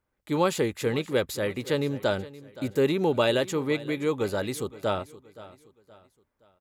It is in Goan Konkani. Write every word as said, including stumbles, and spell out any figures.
किंवा शैक्षणीक वॅबसायटीच्या निमतान इतरी मोबायलाच्यो वेगवेगळ्यो गजाली सोदता.